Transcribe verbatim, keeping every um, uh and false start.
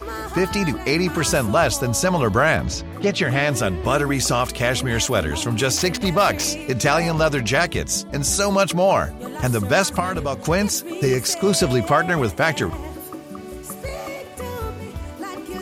fifty to eighty percent less than similar brands. Get your hands on buttery soft cashmere sweaters from just sixty bucks, Italian leather jackets, and so much more. And the best part about Quince, they exclusively partner with factory